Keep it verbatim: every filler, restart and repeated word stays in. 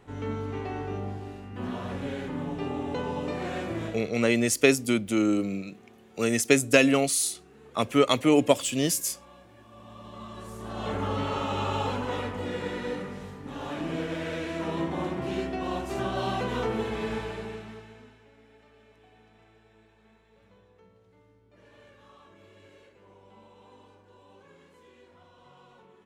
On, on a une espèce de, de, on a une espèce d'alliance un peu, un peu opportuniste.